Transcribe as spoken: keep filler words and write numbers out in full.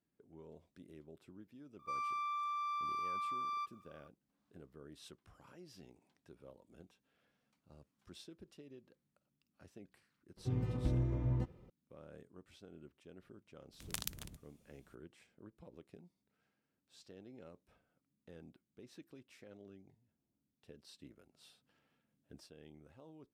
will be able to review the budget? And the answer to that, in a very surprising development, uh, precipitated, I think it's safe to say, by Representative Jennifer Johnston from Anchorage, a Republican, standing up and basically channeling Ted Stevens and saying, the hell with